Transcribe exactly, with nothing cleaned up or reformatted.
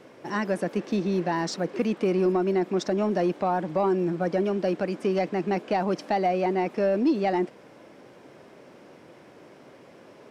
Ágazati kihívás vagy kritérium, aminek most a nyomdaiparban vagy a nyomdaipari cégeknek meg kell, hogy feleljenek, mi jelent?